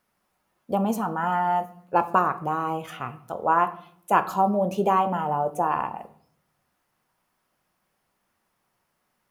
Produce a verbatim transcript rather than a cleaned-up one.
ยังไม่สามารถรับปากได้ค่ะ แต่ว่าจากข้อมูลที่ได้มาแล้วจะ